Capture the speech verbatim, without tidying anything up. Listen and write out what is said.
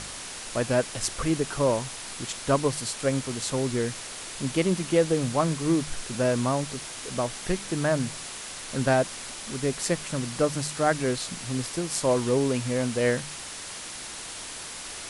By that esprit de corps, which doubles the strength of the soldier, and getting together in one group to the amount of about fifty men, and that, with the exception of a dozen stragglers whom we still saw rolling here and there,